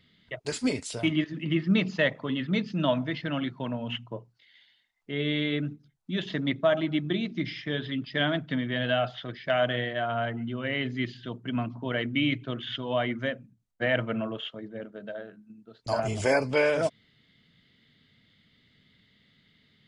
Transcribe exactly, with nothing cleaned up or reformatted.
The Smiths? Sì, gli, gli Smiths, ecco, gli Smiths no, invece non li conosco. E io se mi parli di British, sinceramente mi viene da associare agli Oasis o prima ancora ai Beatles o ai Ve- Verve, non lo so, i Verve da, dove No, i stanno. Verve Però